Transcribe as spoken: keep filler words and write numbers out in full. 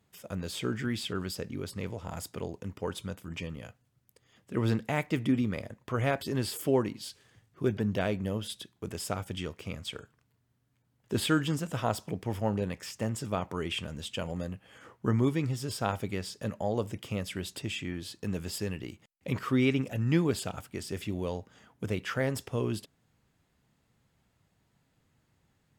on the surgery service at U S Naval Hospital in Portsmouth, Virginia. There was an active duty man, perhaps in his forties, who had been diagnosed with esophageal cancer. The surgeons at the hospital performed an extensive operation on this gentleman, removing his esophagus and all of the cancerous tissues in the vicinity, and creating a new esophagus, if you will, with a transposed